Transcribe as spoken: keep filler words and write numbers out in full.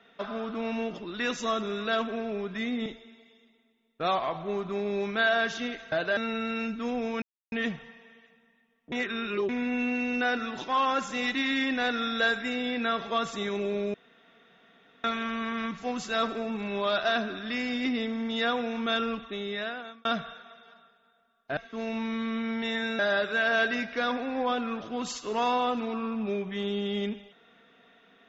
أعبد مخلصا له دين فاعبدوا ما شئت من دونه إن الخاسرين الذين خسروا أنفسهم وأهليهم يوم القيامة أتم من ذلك هو الخسران المبين.